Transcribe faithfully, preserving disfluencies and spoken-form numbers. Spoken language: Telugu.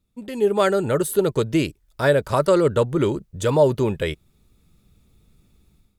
ఇంటి నిర్మాణం నడుస్తున్న కొద్దీ ఆయన ఖాతాలో డబ్బులు జమ అవుతూ ఉంటాయి.